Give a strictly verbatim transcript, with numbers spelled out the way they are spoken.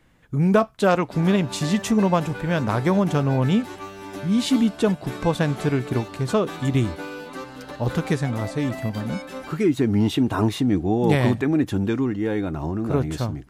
응답자를 국민의힘 지지층으로만 좁히면 나경원 전 의원이 이십이 점 구 퍼센트를 기록해서 일 위. 어떻게 생각하세요, 이 결과는? 그게 이제 민심 당심이고 네. 그것 때문에 전대로를 이야기가 나오는 그렇죠. 거 아니겠습니까?